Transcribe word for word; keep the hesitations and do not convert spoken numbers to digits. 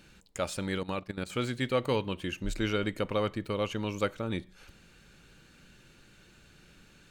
Casemiro, Martinez. Všetci ty to ako hodnotíš? Myslíš, že Erika práve títo hráči môžu zachrániť?